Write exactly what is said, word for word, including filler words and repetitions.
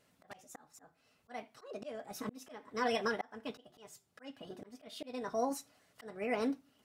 device itself. So what I plan to do is I'm just going to, now that I got it mounted up, I'm going to take a can of spray paint and I'm just going to shoot it in the holes from the rear end.